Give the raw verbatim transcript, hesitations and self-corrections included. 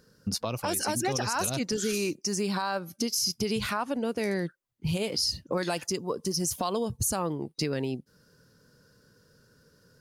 on Spotify. I was, so I was about to ask you, does he does he have did did he have another hit, or like did did his follow up song do any?